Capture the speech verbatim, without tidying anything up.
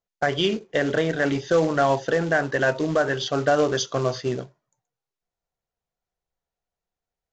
Allí el rey realizó una ofrenda ante la tumba del soldado desconocido.